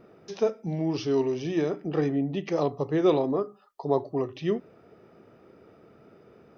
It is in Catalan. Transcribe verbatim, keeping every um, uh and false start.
Aquesta museologia reivindica el paper de l'home com a col·lectiu.